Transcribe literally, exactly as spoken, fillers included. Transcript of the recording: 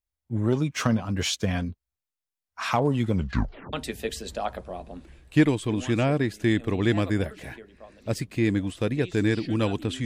really trying to understand how are you going to do it. Quiero solucionar este problema de DACA, así que me gustaría tener una votación